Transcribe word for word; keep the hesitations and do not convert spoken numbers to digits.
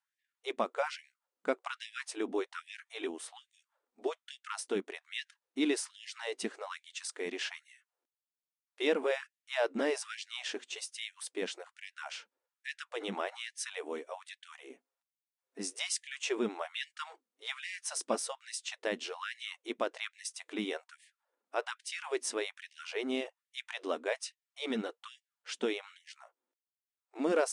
и покажем, как продавать любой товар или услугу, будь то простой предмет или сложное технологическое решение. Первая и одна из важнейших частей успешных продаж – это понимание целевой аудитории. Здесь ключевым моментом является способность читать желания и потребности клиентов, адаптировать свои предложения и предлагать именно то, что им нужно. Мы рассмотрим